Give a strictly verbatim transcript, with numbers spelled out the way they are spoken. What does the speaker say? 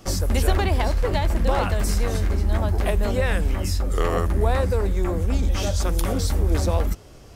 Did somebody help you guys to do but it, or did you, did you know how to at build the end, it? Uh, whether you reach some useful result